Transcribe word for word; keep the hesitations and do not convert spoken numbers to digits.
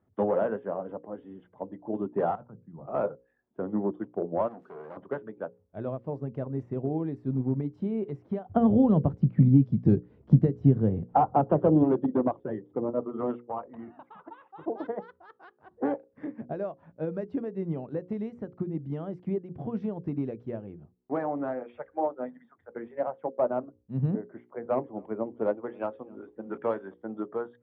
donc voilà, là, j'ai, je prends des cours de théâtre, et puis voilà, c'est un nouveau truc pour moi, donc euh, en tout cas, je m'éclate. Alors, à force d'incarner ces rôles et ce nouveau métier, est-ce qu'il y a un rôle en particulier qui te qui t'attirerait? Ah, attaquant de l'Olympique de Marseille, parce qu'on en a besoin, je crois. Alors, euh, Mathieu Madénian, la télé, ça te connaît bien. Est-ce qu'il y a des projets en télé là qui arrivent? Ouais, on a chaque mois on a une émission qui s'appelle Génération Paname, mm-hmm. euh, que je présente. On présente la nouvelle génération de stand-uppers et de stand-uppers